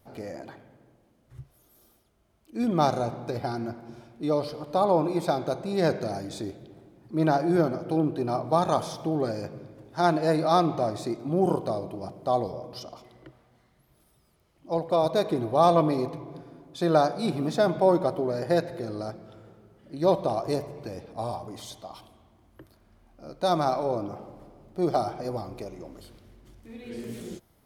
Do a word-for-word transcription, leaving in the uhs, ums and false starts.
Ymmärrättehän, jos talon isäntä tietäisi, minä yön tuntina varas tulee, hän ei antaisi murtautua taloonsa. Olkaa tekin valmiit, sillä ihmisen poika tulee hetkellä, jota ette aavista. Tämä on pyhä evankeliumi.